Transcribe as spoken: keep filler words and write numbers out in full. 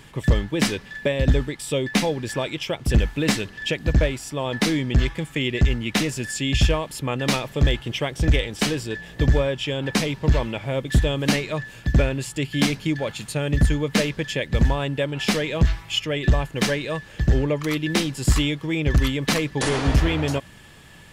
Microphone wizard, bare lyrics so cold it's like you're trapped in a blizzard. Check the bass line boom and you can feel it in your gizzard. See sharps, man, I'm out for making tracks and getting slizzard. The words yearn the paper, I'm the herb exterminator. Burn the sticky icky, watch it turn into a vapor. Check the mind demonstrator, straight life narrator. All I really need to see a greenery and paper where we're dreaming of.